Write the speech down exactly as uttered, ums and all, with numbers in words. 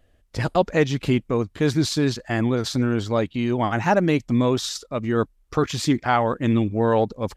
to help educate both businesses and listeners like you on how to make the most of your purchasing power in the world of